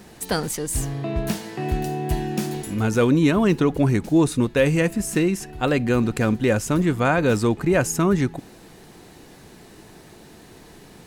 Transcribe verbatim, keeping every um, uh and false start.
instâncias. Mas a União entrou com recurso no T R F seis, alegando que a ampliação de vagas ou criação de